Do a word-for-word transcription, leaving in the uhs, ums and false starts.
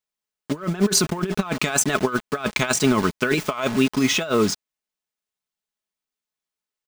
We're a member-supported podcast network broadcasting over thirty-five weekly shows